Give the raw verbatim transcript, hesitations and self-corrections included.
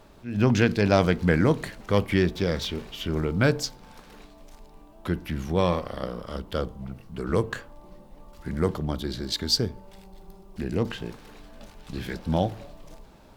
Donc j'étais là avec mes loques, quand tu étais sur, sur le Met, que tu vois un, un tas de loques. Une loque, comment tu sais ce que c'est? Les loques, c'est des vêtements